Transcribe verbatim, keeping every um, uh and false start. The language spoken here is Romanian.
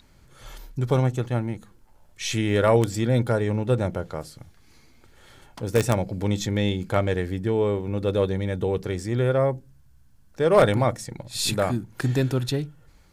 După nu mai cheltuiam nimic. Și erau zile în care eu nu dădeam pe acasă. Îți dai seama, cu bunicii mei camere video, nu dădeau de mine două, trei zile, era teroare maximă. Și da. c- când te întorceai?